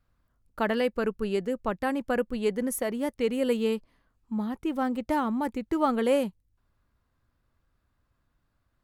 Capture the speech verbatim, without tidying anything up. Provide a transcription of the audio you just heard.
கடலைப் பருப்பு எது, பட்டாணி பருப்பு எதுன்னு சரியா தெரியலையே... மாத்தி வாங்கிட்டா அம்மா திட்டுவாங்களே...